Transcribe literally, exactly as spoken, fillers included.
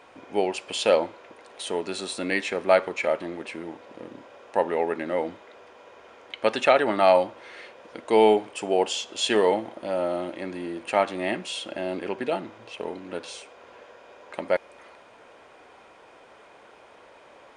volts per cell. So this is the nature of LiPo charging, which you um, probably already know. But the charger will now go towards zero uh, in the charging amps, and it'll be done. So let's come back.